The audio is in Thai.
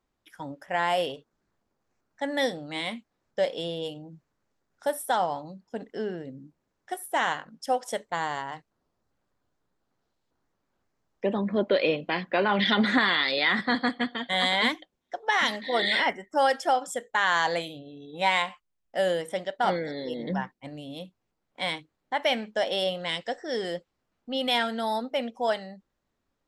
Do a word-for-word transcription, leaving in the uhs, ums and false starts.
ของใครข้อหนึ่งนะตัวเองข้อสองคนอื่นข้อสามโชคชะตาก็ต้องโทษตัวเองปะก็เราทำหายอะนะก็บางคนก็อาจจะโทษโชคชะตาอะไรอย่างเงี้ยเออฉันก็ตออืบตัวเองว่ะมอันนี้อ่ะถ้าเป็นตัวเองนะก็คือมีแนวโน้มเป็นคน